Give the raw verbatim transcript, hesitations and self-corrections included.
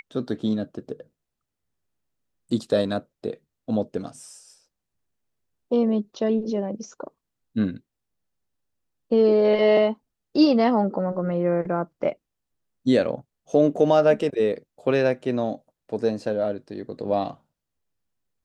ちょっと気になってて、行きたいなって思ってます。えーめっちゃいいじゃないですか。うん。えー、いいね、香港のごめん、いろいろあって。いいやろ。本コマだけでこれだけのポテンシャルあるということは、